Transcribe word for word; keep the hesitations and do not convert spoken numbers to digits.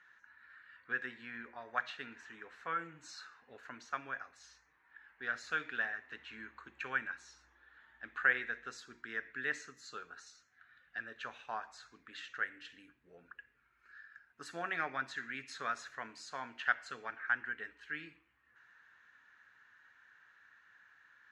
whether you are watching through your phones or from somewhere else. We are so glad that you could join us, and pray that this would be a blessed service and that your hearts would be strangely warmed. This morning I want to read to us from Psalm chapter one hundred and three.